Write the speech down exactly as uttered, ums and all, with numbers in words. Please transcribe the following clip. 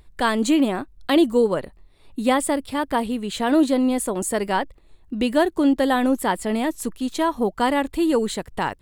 कांजिण्या आणि गोवर यासारख्या काही विषाणूजन्य संसर्गात बिगरकुंतलाणू चाचण्या चुकीच्या होकारार्थी येऊ शकतात.